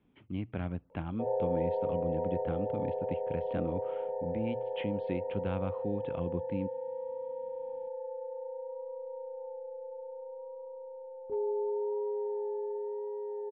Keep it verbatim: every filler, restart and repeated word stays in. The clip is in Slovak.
Nie je práve tam to miesto, alebo nebude tam to miesto tých kresťanov byť čímsi, čo dáva chuť, alebo tým,